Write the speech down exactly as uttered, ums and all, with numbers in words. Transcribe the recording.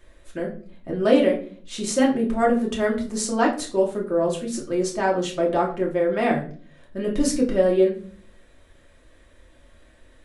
and later she sent me part of the term to the select school for girls recently established by Doctor Vermeer, an Episcopalian